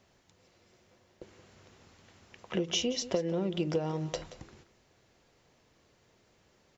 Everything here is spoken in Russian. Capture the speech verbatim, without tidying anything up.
включи стальной гигант